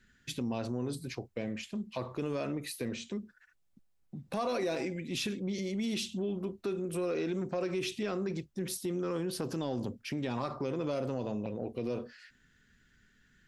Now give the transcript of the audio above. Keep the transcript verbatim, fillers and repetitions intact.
Malzemenizi de çok beğenmiştim. Hakkını vermek istemiştim. Para yani iş, bir, bir iş bulduktan sonra elime para geçtiği anda gittim Steam'den oyunu satın aldım. Çünkü yani haklarını verdim adamların. O kadar